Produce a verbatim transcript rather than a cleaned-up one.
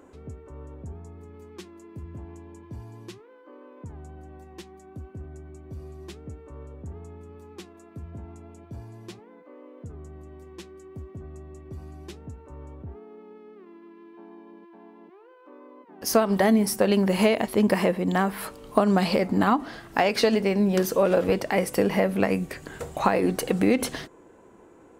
So I'm done installing the hair. I think I have enough on my head now. I actually didn't use all of it. I still have like quite a bit.